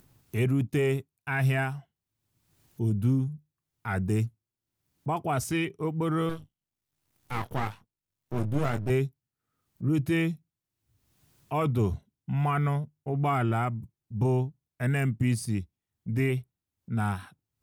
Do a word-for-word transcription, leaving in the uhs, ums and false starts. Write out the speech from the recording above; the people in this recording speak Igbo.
erute ahịa Odu Ade, gbakwasị okporo akwa Odu Ade, rute ọdụ mmanụ ụgbọala bụ N N P C dị na